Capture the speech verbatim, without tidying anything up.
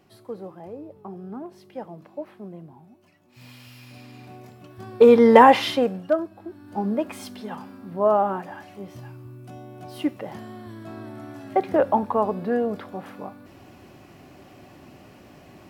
jusqu'aux oreilles en inspirant profondément et lâchez d'un coup en expirant. Voilà, c'est ça. Super. Faites-le encore deux ou trois fois.